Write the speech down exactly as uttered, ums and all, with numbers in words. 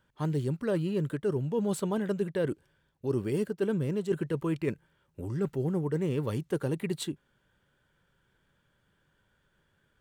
அந்த எம்ப்ளாயி என்கிட்ட ரொம்ப மோசமா நடந்துக்கிட்டாரு, ஒரு வேகத்துல மேனேஜர் கிட்ட போயிட்டேன், உள்ள போன உடனே வயித்த கலக்கிடுச்சு.